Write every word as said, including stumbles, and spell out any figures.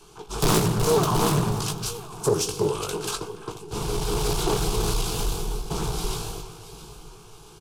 First blood.